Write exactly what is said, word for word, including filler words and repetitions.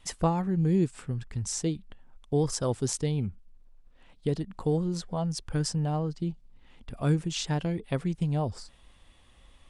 is far removed from conceit or self-esteem, yet it causes one's personality to overshadow everything else.